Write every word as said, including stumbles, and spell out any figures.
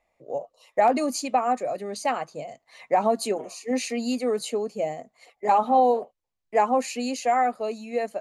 然后六七八主要就是夏天，然后九十十一就是秋天，然后然后十一十二和一月份